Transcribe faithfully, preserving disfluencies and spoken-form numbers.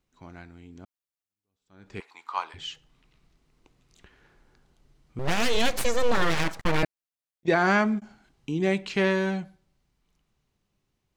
کنن و اینا، داستان تکنیکالش. و یه چیز ناراحت کننده دیدم اینه که